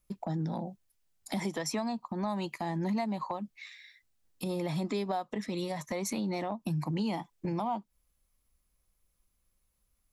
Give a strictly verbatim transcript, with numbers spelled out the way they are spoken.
cuando la situación económica no es la mejor, eh, la gente va a preferir gastar ese dinero en comida, no va